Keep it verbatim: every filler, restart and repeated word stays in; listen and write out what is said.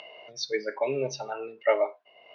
свои законы и национальные права.